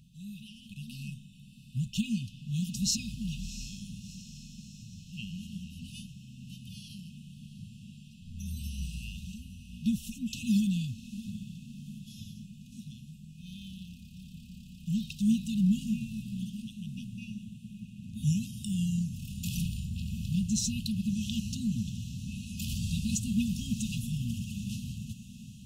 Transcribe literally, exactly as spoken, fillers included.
Okej, nu får vi se. Det funkar det, hörni. Och du hittade mig. Uh-oh. Jag är inte säker på att det var rätt ord. Det är bäst att vi går till det.